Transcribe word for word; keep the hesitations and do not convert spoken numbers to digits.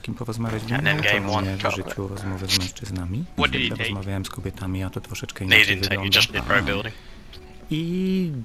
kim porozmawiać, bo nie nauczono mnie w życiu rozmowy z mężczyznami. Rozmawiałem z kobietami, a to troszeczkę inaczej wygląda. I